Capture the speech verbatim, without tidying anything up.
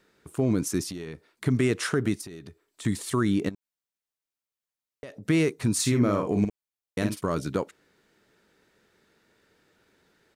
performance this year can be attributed to three, be it consumer or enterprise adoption.